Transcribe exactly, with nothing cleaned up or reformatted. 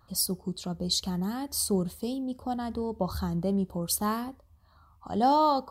سکوت را بشکند سرفه‌ای می کند و با خنده می پرسد حالا